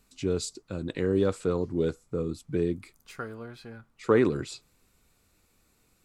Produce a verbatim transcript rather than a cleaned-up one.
just an area filled with those big trailers. Yeah. Trailers.